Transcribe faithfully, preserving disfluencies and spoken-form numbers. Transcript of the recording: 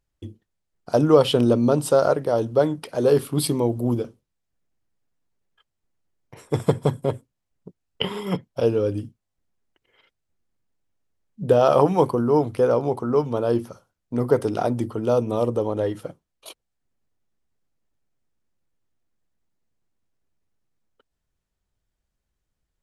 قال له عشان لما انسى ارجع البنك الاقي فلوسي موجودة. حلوة دي. ده هم كلهم كده، هم كلهم ملايفة. النكت اللي عندي كلها النهاردة ملايفة.